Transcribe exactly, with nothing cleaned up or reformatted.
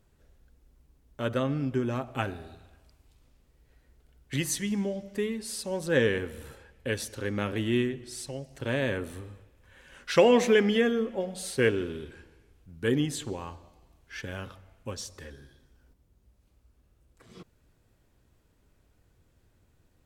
Adam de la Halle. J'y suis monté sans Ève, Estre est mariée sans trêve. Change le miel en sel, béni soit, cher hostel.